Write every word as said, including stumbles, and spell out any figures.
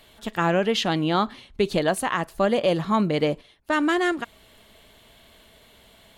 که قرار شانیا به کلاس اطفال الهام بره و منم